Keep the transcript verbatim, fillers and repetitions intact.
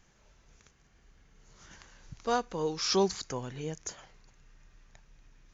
папа ушел в туалет